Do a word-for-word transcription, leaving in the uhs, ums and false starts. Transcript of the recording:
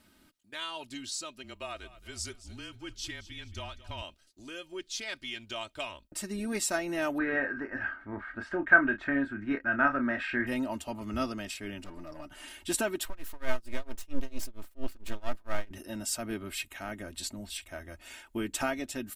Now do something about it. Visit live with champion dot com. live with champion dot com. To the U S A now, where they're, they're still coming to terms with yet another mass shooting on top of another mass shooting on top of another one. Just over twenty-four hours ago, were ten days of a fourth of July parade in a suburb of Chicago, just north of Chicago, were targeted